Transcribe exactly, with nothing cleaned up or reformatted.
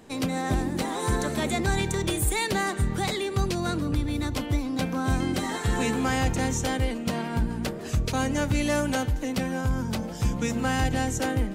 Toka Januari to December, kweli Mungu wangu mimi nakupenda Bwana. With my heart I surrender, fanya vile unapenda. With my heart I surrender.